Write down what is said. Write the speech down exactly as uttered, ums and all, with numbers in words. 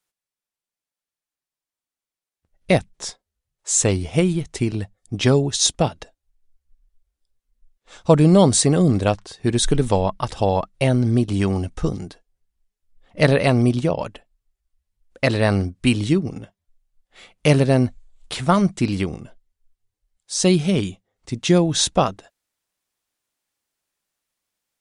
ett. Säg hej till Joe Spud. Har du någonsin undrat hur det skulle vara att ha en miljon pund? Eller en miljard? Eller en biljon? Eller en kvantiljon? Säg hej till Joe Spud.